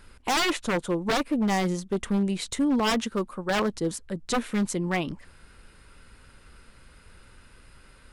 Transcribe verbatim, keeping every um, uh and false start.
Aristotle recognizes between these two logical correlatives a difference in rank.